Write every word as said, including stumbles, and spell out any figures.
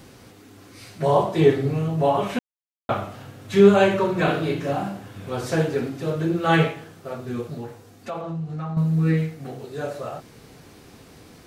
bỏ tiền, bỏ sức, chưa ai công nhận gì cả, và xây dựng cho đến nay là được một trăm năm mươi bộ gia phả.